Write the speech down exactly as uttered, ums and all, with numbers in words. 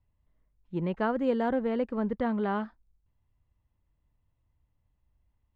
இன்னைக்காவது எல்லாரும் வேலைக்கு வந்துட்டாங்களா?